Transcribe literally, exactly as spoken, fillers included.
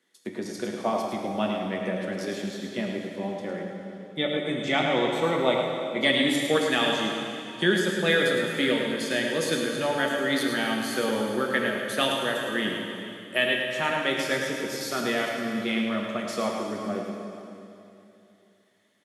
because it's going to cost people money to make that transition, so you can't make it voluntary. Yeah, but in general, it's sort of like, again, you use a sports analogy. Here's the players in the field, and they're saying, listen, there's no referees around, so we're going to self-referee. And it kind of makes sense if it's a Sunday afternoon game where I'm playing soccer with my